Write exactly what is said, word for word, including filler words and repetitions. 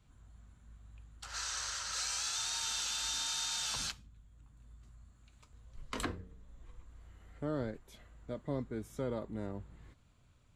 Alright, that pump is set up now.